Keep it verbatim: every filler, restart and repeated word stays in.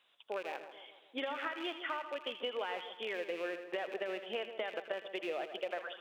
for them. You know, how do you top what they did last year? They were that, that was hands down the best video I think I've ever